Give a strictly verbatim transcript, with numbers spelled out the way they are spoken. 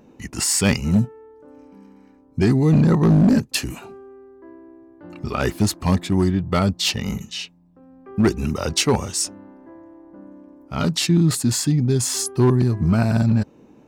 be the same. They were never meant to. Life is punctuated by change, written by choice. I choose to see this story of mine